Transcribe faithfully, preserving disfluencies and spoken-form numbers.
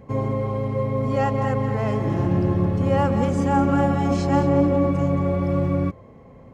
यत् प्रयन्त्यभिसमविशन्ति